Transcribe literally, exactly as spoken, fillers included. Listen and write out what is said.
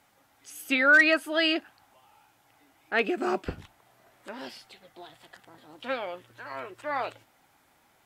Seriously? I give up. Oh, stupid plastic commercial.